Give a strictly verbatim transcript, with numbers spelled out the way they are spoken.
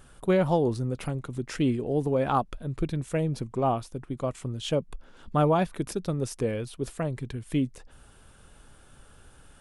Square holes in the trunk of the tree all the way up and put in frames of glass that we got from the ship. My wife could sit on the stairs with Frank at her feet.